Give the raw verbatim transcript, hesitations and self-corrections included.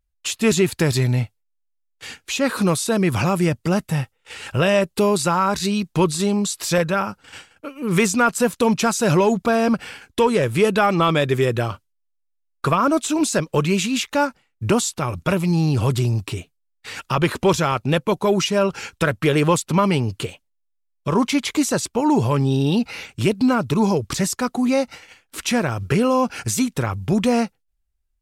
Čtyři vteřiny. Všechno se mi v hlavě plete. Léto, září, podzim, středa. Vyznat se v tom čase hloupém, to je věda na medvěda. K Vánocům jsem od Ježíška dostal první hodinky. Abych pořád nepokoušel trpělivost maminky. Ručičky se spolu honí, jedna druhou přeskakuje, včera bylo, zítra bude,